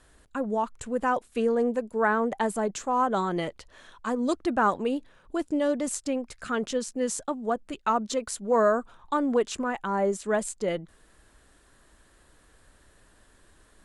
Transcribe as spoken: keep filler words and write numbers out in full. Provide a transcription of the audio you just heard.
I walked without feeling the ground as I trod on it. I looked about me with no distinct consciousness of what the objects were on which my eyes rested.